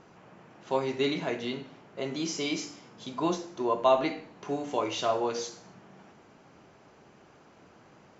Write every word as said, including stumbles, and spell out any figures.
For his daily hygiene, Andy says he goes to a public pool for his showers.